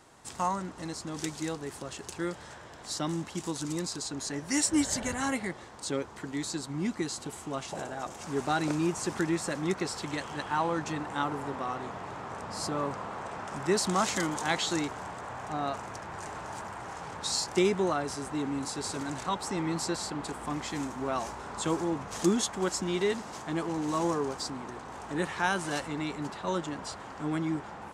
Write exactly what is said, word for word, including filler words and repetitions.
pollen and it's no big deal, they flush it through. Some people's immune systems say, this needs to get out of here. So it produces mucus to flush that out. Your body needs to produce that mucus to get the allergen out of the body. So this mushroom actually uh, stabilizes the immune system and helps the immune system to function well. So it will boost what's needed and it will lower what's needed. And it has that innate intelligence. And when you